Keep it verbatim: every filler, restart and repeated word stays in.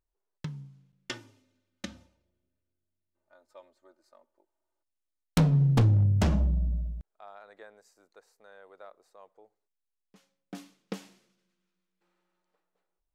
and toms with the sample. Uh, and again, this is the snare without the sample.